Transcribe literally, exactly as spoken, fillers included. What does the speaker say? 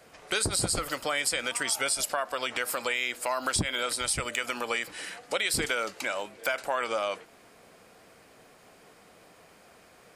Businesses have complained saying that treats business properly differently. Farmers saying it doesn't necessarily give them relief. What do you say to, you know, that part of the